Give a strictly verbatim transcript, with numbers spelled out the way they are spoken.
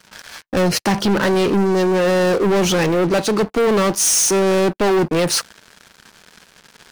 w takim, a nie innym ułożeniu? Dlaczego północ, południe?